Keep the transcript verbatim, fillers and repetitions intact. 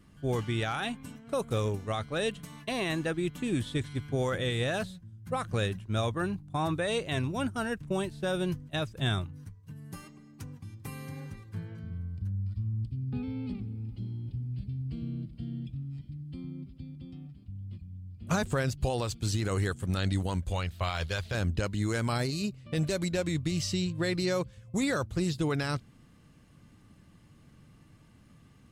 four B I, Cocoa, Rockledge, and W two sixty-four A S, Rockledge, Melbourne, Palm Bay, and one hundred point seven F M. Hi friends, Paul Esposito here from ninety-one point five F M W M I E and W W B C Radio. We are pleased to announce